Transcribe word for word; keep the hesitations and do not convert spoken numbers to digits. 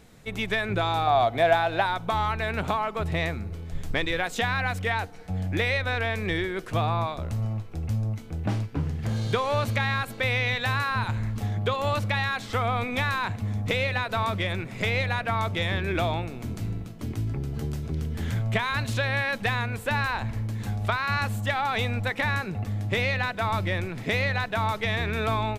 Dit en dag när alla barnen har gått hem, men deras kära skratt lever ännu kvar. Då ska jag spela, då ska jag sjunga, hela dagen, hela dagen lång. Kanske dansa, fast jag inte kan, hela dagen, hela dagen lång.